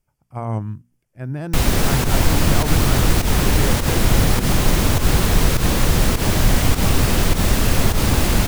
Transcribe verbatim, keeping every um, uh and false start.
Um, and then I, I can tell them